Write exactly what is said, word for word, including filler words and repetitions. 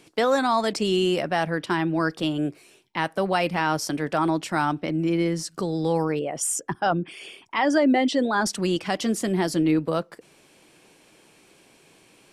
spilling all the tea about her time working at the White House under Donald Trump, and it is glorious. Um, as I mentioned last week, Hutchinson has a new book